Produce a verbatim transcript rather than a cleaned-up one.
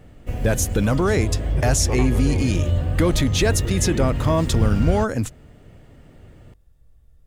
That's the number eight, S A V E. Go to jets pizza dot com to learn more and